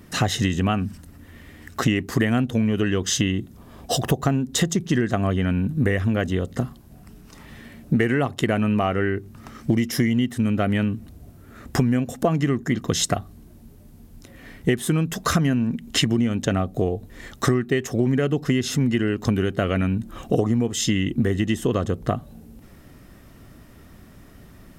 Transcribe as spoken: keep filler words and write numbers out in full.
사실이지만 그의 불행한 동료들 역시 혹독한 채찍질을 당하기는 매 한 가지였다. 매를 아끼라는 말을 우리 주인이 듣는다면 분명 콧방귀를 낄 것이다. 앱스는 툭하면 기분이 언짢았고 그럴 때 조금이라도 그의 심기를 건드렸다가는 어김없이 매질이 쏟아졌다.